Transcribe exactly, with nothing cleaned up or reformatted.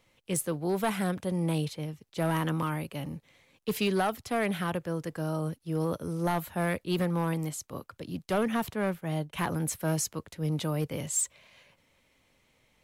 is the Wolverhampton native Joanna Morrigan. If you loved her in How to Build a Girl, you'll love her even more in this book, but you don't have to have read Catelyn's first book to enjoy this.